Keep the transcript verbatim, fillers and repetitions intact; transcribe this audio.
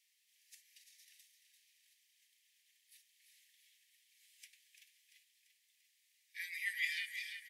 And here we have, we have